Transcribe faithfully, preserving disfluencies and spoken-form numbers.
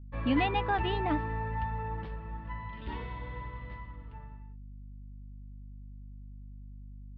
夢猫ヴィーナス。